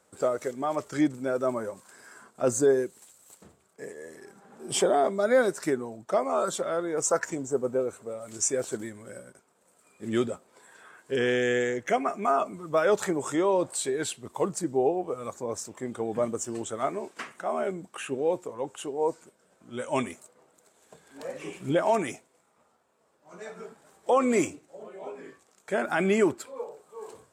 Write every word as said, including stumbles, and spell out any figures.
כן, מה מטריד בני אדם היום? אז שאלה מעניינת, כאילו, כמה שאני עסקתי עם זה בדרך, בנסיעה שלי עם, עם יהודה. כמה, מה בעיות חינוכיות שיש בכל ציבור, ואנחנו עסוקים כמובן בציבור שלנו, כמה הן קשורות או לא קשורות לעוני. לעוני. עוני. כן, עניות.